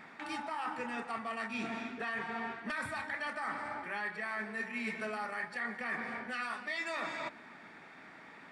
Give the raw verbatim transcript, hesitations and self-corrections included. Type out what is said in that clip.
kita kena tambah lagi. Dan masa akan datang, kerajaan negeri telah rancangkan nak bina